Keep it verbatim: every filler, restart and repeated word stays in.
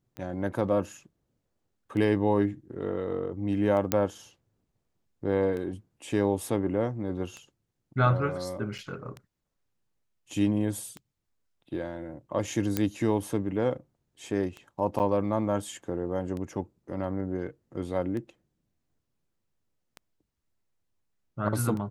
Yani ne kadar playboy, e, milyarder ve şey olsa bile nedir? E, Philanthropist demişler herhalde. Genius, yani aşırı zeki olsa bile şey hatalarından ders çıkarıyor. Bence bu çok önemli bir özellik. Bence de Aslında